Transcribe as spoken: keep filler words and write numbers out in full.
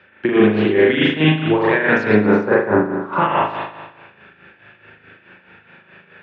Because here we think what happens in the second half.